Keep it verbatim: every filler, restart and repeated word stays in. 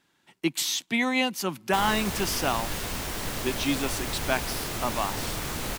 experience of dying to self that Jesus expects of us.